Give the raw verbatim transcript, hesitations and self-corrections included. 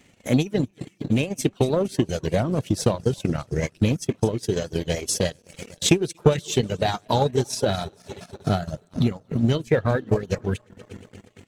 And even Nancy Pelosi the other day, I don't know if you saw this or not, Rick. Nancy Pelosi the other day said she was questioned about all this, uh, uh, you know, military hardware that we're